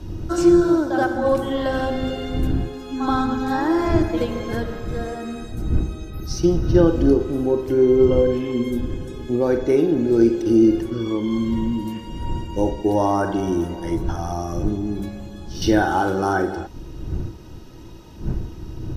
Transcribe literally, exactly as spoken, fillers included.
Chưa gặp một lần mà ngái tình thật gần. Xin cho được một lần gọi tên người thì thầm, bỏ qua đi ngày tháng trả lại.